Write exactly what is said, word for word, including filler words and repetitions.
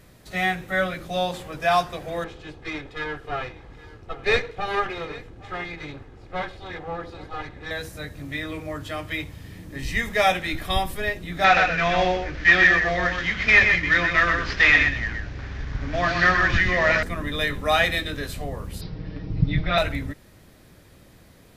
stand fairly close without the horse just being terrified. A big part of training, especially horses like this that can be a little more jumpy, is you've got to be confident. You've got to know and feel your horse. You can't be real nervous standing here. The more nervous you are, that's going to relate right into this horse. You've got to be